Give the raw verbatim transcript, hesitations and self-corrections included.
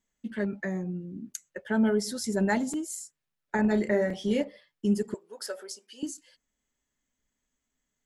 prim um, primary sources analysis anal uh, here in the cookbooks of recipes.